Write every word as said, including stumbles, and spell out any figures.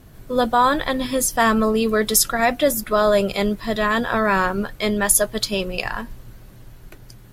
Laban and his family were described as dwelling in Padan Aram in Mesopotamia.